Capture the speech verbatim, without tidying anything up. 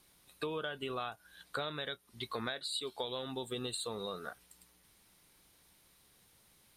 Directora de la Cámara de Comercio Colombo-Venezolana.